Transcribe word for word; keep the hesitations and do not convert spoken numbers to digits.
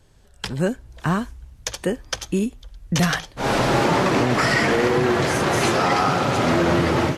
V A T I dan.